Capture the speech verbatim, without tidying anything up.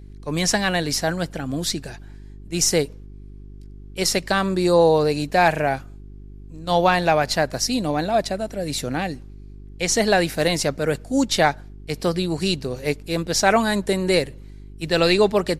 comienzan a analizar nuestra música. Dice, ese cambio de guitarra no va en la bachata. Sí, no va en la bachata tradicional. Esa es la diferencia, pero escucha estos dibujitos. Empezaron a entender, y te lo digo porque